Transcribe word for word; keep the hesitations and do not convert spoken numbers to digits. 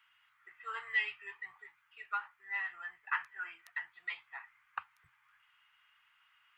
The preliminary group included Cuba, the Netherlands, Antilles and Jamaica.